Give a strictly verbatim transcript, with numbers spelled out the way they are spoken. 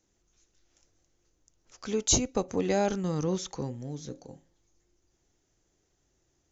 включи популярную русскую музыку